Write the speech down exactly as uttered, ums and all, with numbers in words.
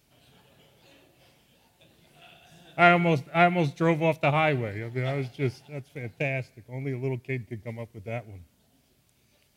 I almost, I almost drove off the highway. I mean, I was just, that's fantastic. Only a little kid could come up with that one.